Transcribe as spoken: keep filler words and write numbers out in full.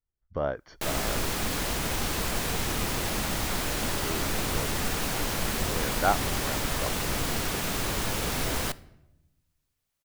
but uh, that was